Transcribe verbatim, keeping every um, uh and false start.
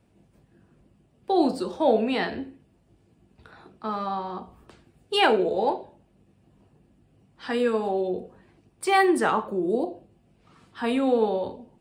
报纸后面，呃，燕窝，还有煎炸骨，还有